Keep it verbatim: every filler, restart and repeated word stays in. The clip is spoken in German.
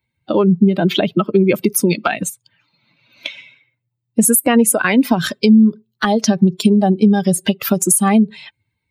und mir dann vielleicht noch irgendwie auf die Zunge beißt. Es ist gar nicht so einfach, im Alltag mit Kindern immer respektvoll zu sein,